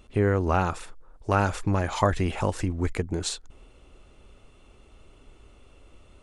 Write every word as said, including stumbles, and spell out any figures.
Here laugh, laugh, my hearty, healthy wickedness.